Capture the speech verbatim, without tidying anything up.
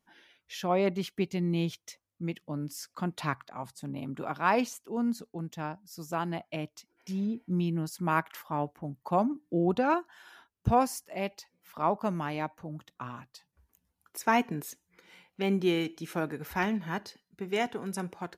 scheue dich bitte nicht, mit uns Kontakt aufzunehmen. Du erreichst uns unter susanne at die Bindestrich marktfrau punkt com oder post at fraukemeier punkt art. Zweitens, wenn dir die Folge gefallen hat, bewerte unseren Podcast